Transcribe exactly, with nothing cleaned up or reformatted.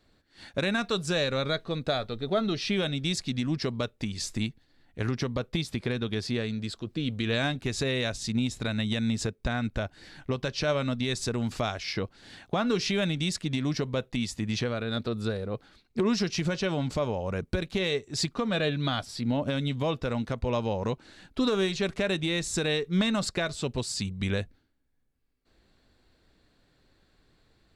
Renato Zero ha raccontato che quando uscivano i dischi di Lucio Battisti, e Lucio Battisti credo che sia indiscutibile, anche se a sinistra negli anni settanta lo tacciavano di essere un fascio, quando uscivano i dischi di Lucio Battisti, diceva Renato Zero, Lucio ci faceva un favore, perché siccome era il massimo e ogni volta era un capolavoro, tu dovevi cercare di essere meno scarso possibile.